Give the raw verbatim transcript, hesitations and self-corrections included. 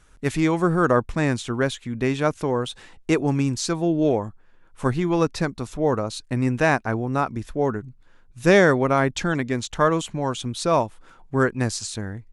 If he overheard our plans to rescue Dejah Thoris, it will mean civil war, for he will attempt to thwart us, and in that I will not be thwarted. There would I turn against Tardos Morris himself, were it necessary.